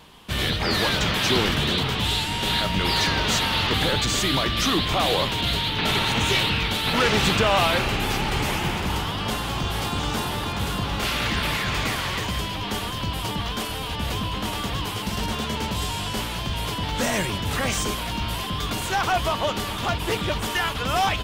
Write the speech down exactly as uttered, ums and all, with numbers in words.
I want to join you. I have no choice. Prepare to see my true power. Ready to die. Very impressive. Sabon! I think I'm starting to like